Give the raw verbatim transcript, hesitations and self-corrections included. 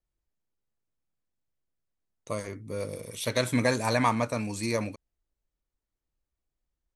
طيب، آه، شغال في مجال الاعلام عامه، مذيع،